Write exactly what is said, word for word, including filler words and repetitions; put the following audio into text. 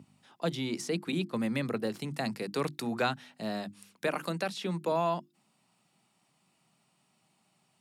Oggi sei qui come membro del think tank Tortuga eh, per raccontarci un po'